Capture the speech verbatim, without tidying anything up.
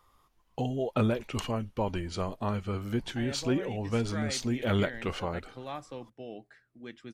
All electrified bodies are either vitreously or resinously electrified. A colossal bulk which was